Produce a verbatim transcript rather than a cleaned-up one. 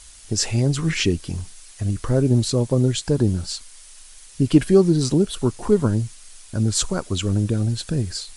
His hands were shaking, and he prided himself on their steadiness. He could feel that his lips were quivering, and the sweat was running down his face.